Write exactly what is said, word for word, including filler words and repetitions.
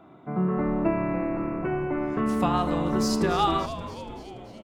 Follow the stars.